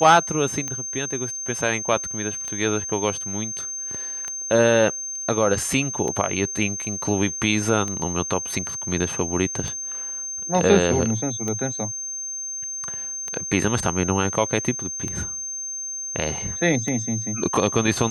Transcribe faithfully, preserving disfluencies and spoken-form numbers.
quatro, assim de repente, eu gosto de pensar em quatro comidas portuguesas que eu gosto muito. Ah, agora, cinco, pá, eu tenho que incluir pizza no meu top cinco de comidas favoritas. Não censuro, Ah, não censuro, atenção. pizza, mas também não é qualquer tipo de pizza. É. Sim, sim, sim, sim. A condição